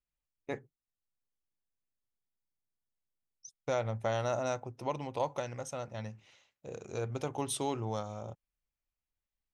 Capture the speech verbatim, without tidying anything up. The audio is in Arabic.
فعلا فعلا انا انا كنت برضو متوقع ان مثلا يعني بيتر كول سول